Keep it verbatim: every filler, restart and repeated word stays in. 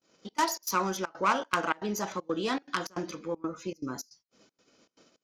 segons la qual els rabins afavorien els antropomorfismes.